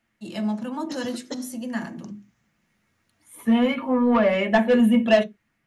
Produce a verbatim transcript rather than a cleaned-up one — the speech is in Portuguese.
E é uma promotora de consignado. Sei como é, daqueles empréstimos